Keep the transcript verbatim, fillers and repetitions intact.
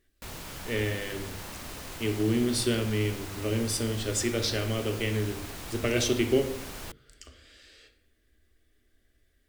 אירועים מסוימים, דברים מסוימים שעשית שאמרת, אוקיי, זה פגש אותי פה.